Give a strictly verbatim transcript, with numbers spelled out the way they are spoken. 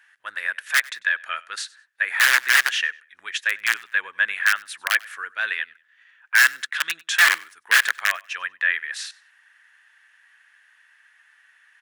When they had effected their purpose, they hailed the other ship, in which they knew that there were many hands ripe for rebellion, and, coming to, the greater part joined Davis.